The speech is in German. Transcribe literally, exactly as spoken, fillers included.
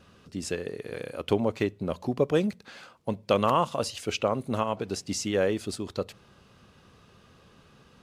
diese Atomraketen nach Kuba bringt. Und danach, als ich verstanden habe, dass die C I A versucht hat,